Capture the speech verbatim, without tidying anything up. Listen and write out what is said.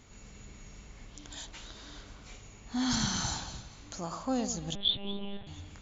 плохое изображение